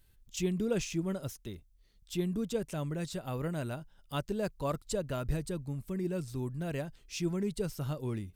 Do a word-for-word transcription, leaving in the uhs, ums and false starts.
चेंडूला शिवण असते, चेंडूच्या चामड्याच्या आवरणाला आतल्या कॉर्कच्या गाभ्याच्या गुंफणीला जोडणाऱ्या शिवणीच्या सहा ओळी.